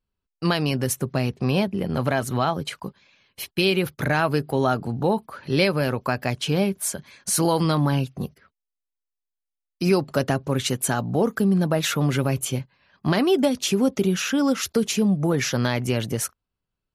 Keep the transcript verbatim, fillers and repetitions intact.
Мамида ступает медленно, в развалочку, вперев правый кулак в бок, левая рука качается, словно маятник. Юбка топорщится оборками на большом животе. Мамида отчего-то решила, что чем больше на одежде